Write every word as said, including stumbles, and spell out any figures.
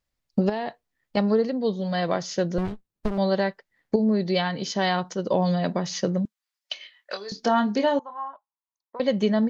Ve ya moralim bozulmaya başladı. Tam olarak bu muydu yani iş hayatı olmaya başladım. O yüzden biraz daha böyle dinamik